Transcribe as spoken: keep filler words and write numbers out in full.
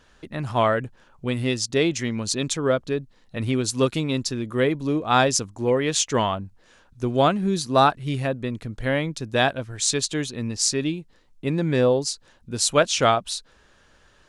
and hard when his daydream was interrupted and he was looking into the gray-blue eyes of Gloria Strawn, the one whose lot he had been comparing to that of her sisters in the city, in the mills, the sweatshops,